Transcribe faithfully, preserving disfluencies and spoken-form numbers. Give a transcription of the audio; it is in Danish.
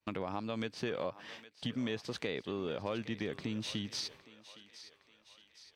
og det var ham, der var med til at give dem mesterskabet, holde de der clean sheets.